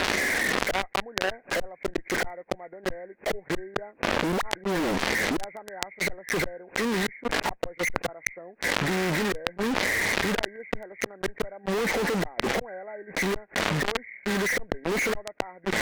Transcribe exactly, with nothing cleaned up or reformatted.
A mulher, ela foi identificada como a Daniele Correia Marinho. E as ameaças, elas tiveram início após a separação de Guilherme. E daí esse relacionamento era muito conturbado. Com ela, ele tinha dois filhos também. No final da tarde